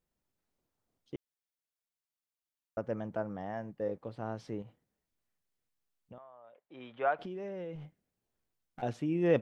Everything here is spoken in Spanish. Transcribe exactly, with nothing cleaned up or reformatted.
Trate mentalmente, cosas así. No, y yo aquí de, así de